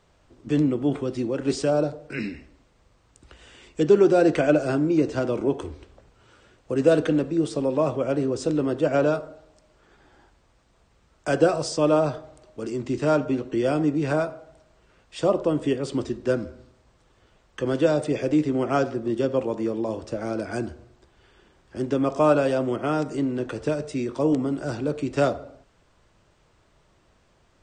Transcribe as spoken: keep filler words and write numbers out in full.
بالنبوة والرسالة يدل ذلك على أهمية هذا الركن، ولذلك النبي صلى الله عليه وسلم جعل أداء الصلاة والامتثال بالقيام بها شرطا في عصمة الدم، كما جاء في حديث معاذ بن جبل رضي الله تعالى عنه عندما قال: يا معاذ إنك تأتي قوما أهل كتاب